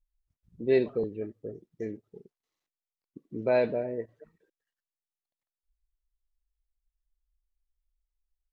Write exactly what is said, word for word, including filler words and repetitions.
बिल्कुल बिल्कुल बिल्कुल। Bye bye.